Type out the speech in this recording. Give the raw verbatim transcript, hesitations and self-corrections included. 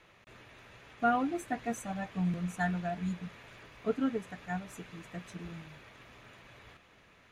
Paola está casada con Gonzalo Garrido, otro destacado ciclista chileno.